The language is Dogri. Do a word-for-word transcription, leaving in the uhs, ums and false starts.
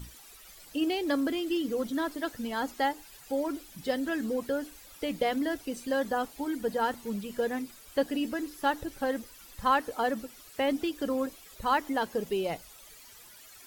इ'नें नंबरें गी योजना च रक्खने आस्तै फोर्ड, जनरल मोटर्स ते डेमलर किसलर दा कुल बजार पूंजीकरण तकरीबन सट्ठ खरब ठाठ अरब पैंत्ती करोड़ ठाठ लक्ख रपेऽ ऐ।